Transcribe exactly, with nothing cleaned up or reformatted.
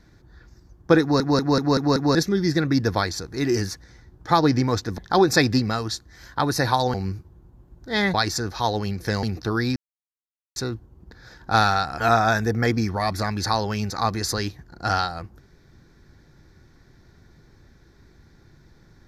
But it would, would, would, would, would, would. This movie is going to be divisive. It is probably the most, I wouldn't say the most, I would say Halloween, eh, divisive Halloween film three. So, uh, uh, and then maybe Rob Zombie's Halloween's, obviously. Uh,